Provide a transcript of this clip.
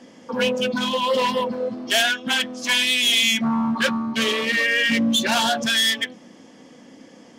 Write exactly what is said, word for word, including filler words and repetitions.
Original guarantee, the big shot.